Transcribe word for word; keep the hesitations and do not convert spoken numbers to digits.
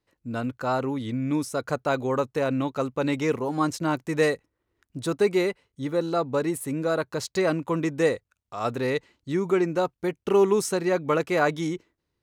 ನನ್ ಕಾರು ಇನ್ನೂ ಸಖತ್ತಾಗ್ ಓಡತ್ತೆ ಅನ್ನೋ ಕಲ್ಪನೆಗೇ ರೋಮಾಂಚ್ನ ಆಗ್ತಿದೆ. ಜೊತೆಗೆ ಇವೆಲ್ಲ ಬರೀ ಸಿಂಗಾರಕ್ಕಷ್ಟೇ ಅನ್ಕೊಂಡಿದ್ದೆ, ಆದ್ರೆ ಇವ್ಗಳಿಂದ ಪೆಟ್ರೋಲೂ ಸರ್ಯಾಗ್ ಬಳಕೆ ಆಗಿ